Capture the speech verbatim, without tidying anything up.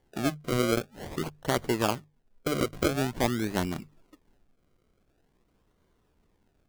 Victor Cathédrale est la troisième forme de Jeanne.